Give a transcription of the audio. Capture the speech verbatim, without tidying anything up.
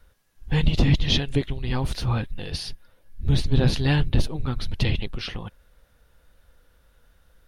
Wenn die technische Entwicklung nicht aufzuhalten ist, müssen wir das Lernen des Umgangs mit Technik beschleunigen.